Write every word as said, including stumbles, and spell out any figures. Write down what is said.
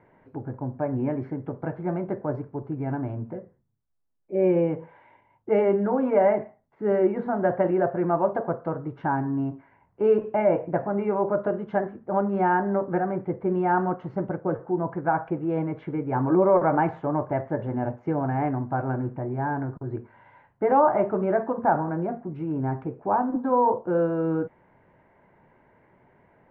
e compagnia, li sento praticamente quasi quotidianamente. E, e noi è, io sono andata lì la prima volta a quattordici anni e è da quando io avevo quattordici anni, ogni anno veramente teniamo, c'è sempre qualcuno che va, che viene, ci vediamo. Loro oramai sono terza generazione, eh, non parlano italiano e così. Però ecco, mi raccontava una mia cugina che quando... Eh,